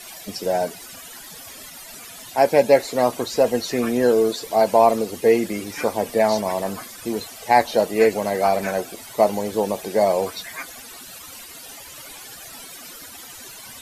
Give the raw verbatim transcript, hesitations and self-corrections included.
into that. I've had Dexter now for seventeen years. I bought him as a baby. He still had down on him. He was hatched out the egg when I got him, and I got him when he was old enough to go.